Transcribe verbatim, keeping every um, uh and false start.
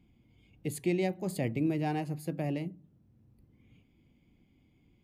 इसके लिए आपको सेटिंग में जाना है सबसे पहले।